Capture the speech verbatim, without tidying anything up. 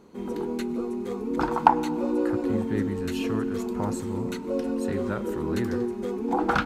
Cut these babies as short as possible. Save that for later.